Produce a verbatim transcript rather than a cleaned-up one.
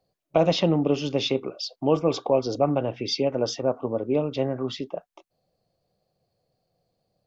Va deixar nombrosos deixebles, molts dels quals es van beneficiar de la seva proverbial generositat.